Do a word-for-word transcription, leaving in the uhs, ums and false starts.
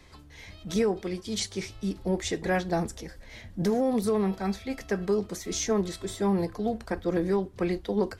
геополитических и общегражданских. Двум зонам конфликта был посвящен дискуссионный клуб, который вел политолог